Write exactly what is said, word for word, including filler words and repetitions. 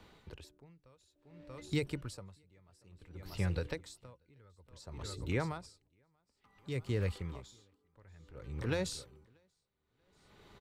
Tres puntos, puntos. Y aquí pulsamos idiomas de introducción de texto y luego pulsamos idiomas. Y aquí elegimos, por ejemplo, inglés.